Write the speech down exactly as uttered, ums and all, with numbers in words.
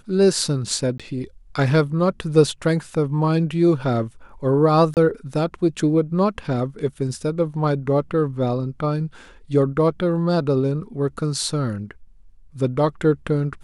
"Listen," said he, "I have not the strength of mind you have, or rather that which you would not have if instead of my daughter Valentine, your daughter Madeline were concerned." The doctor turned